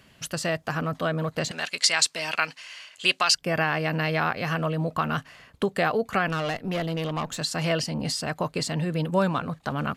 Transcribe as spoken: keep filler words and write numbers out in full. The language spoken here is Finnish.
Musta se, että hän on toiminut esimerkiksi S P R:n lipaskerääjänä ja, ja hän oli mukana tukea Ukrainalle mielenilmauksessa Helsingissä ja koki sen hyvin voimannuttavana